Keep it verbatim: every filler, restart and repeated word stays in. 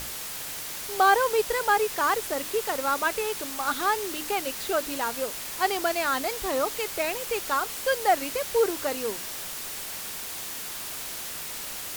મારો મિત્ર મારી કાર સરખી કરવા માટે એક મહાન મિકેનિક શોધી લાવ્યો અને મને આનંદ થયો કે તેણે તે કામ સુંદર રીતે પૂરું કર્યું.